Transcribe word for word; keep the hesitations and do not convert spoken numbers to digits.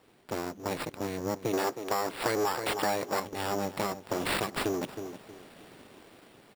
uh, basically ripping up our free market straight right now. We've got the section